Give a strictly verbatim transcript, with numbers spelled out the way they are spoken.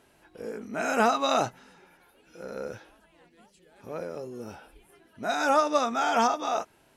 E, merhaba. E, hay Allah. Merhaba, merhaba.